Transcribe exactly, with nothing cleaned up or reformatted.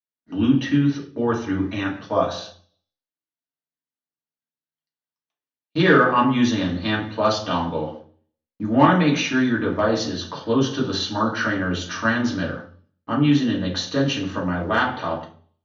Bluetooth or through Ant Plus. Here I'm using an Ant Plus dongle. You want to make sure your device is close to the Smart Trainer's transmitter. I'm using an extension from my laptop